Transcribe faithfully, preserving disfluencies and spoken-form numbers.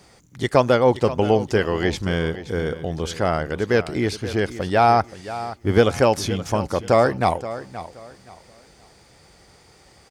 Je kan daar ook dat ballonterrorisme uh, onder scharen. Er werd eerst gezegd van ja, we willen geld zien van Qatar. Nou,